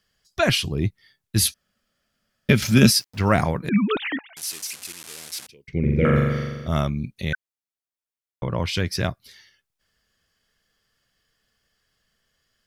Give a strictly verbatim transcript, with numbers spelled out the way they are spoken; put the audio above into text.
especially if this drought is continuing to last until twenty-third, um, and how it all shakes out.